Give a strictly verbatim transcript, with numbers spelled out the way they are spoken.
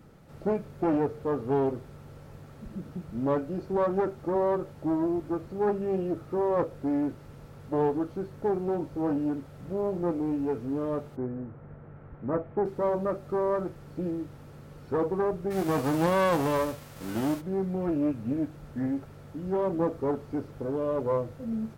купає позор. Надіслав я картку до своєї хати, поруч із корлом своїм був на неї я знятий. Написав на картці, щоб родина знала, любі мої дітки, я на картці справа.